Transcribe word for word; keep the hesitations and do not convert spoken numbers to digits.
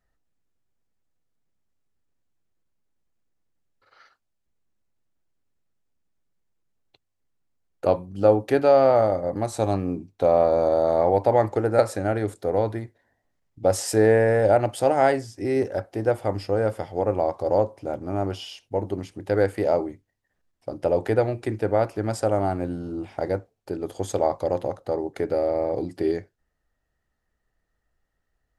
طب لو كده مثلا تا- هو طبعا كل ده سيناريو افتراضي، بس آه، انا بصراحة عايز ايه ابتدي افهم شوية في حوار العقارات، لان انا مش برضو مش متابع فيه قوي. فانت لو كده ممكن تبعت لي مثلا عن الحاجات اللي تخص العقارات اكتر وكده. قلت ايه؟